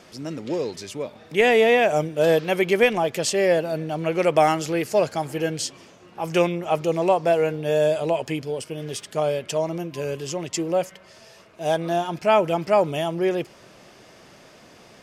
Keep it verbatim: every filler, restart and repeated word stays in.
And then the Worlds as well. Yeah, yeah, yeah. Um, uh, never give in, like I say. And I'm going to go to Barnsley, full of confidence. I've done, I've done a lot better than uh, a lot of people that's been in this tournament. Uh, there's only two left, and uh, I'm proud. I'm proud, mate. I'm really.